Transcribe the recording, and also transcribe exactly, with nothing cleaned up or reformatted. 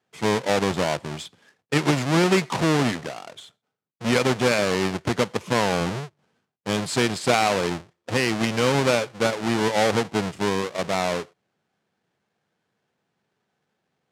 for all those offers. It was really cool, you guys, the other day to pick up the phone and say to Sally, hey, we know that, that we were all hoping for about